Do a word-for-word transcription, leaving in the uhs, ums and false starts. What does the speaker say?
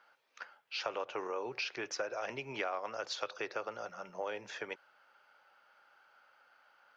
Charlotte Roach gilt seit einigen Jahren als Vertreterin einer neuen feministischen